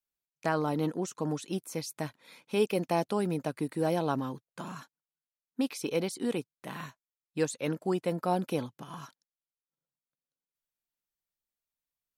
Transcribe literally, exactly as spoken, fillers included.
Tällainen uskomus itsestä heikentää toimintakykyä ja lamauttaa. Miksi edes yrittää, jos en kuitenkaan kelpaa?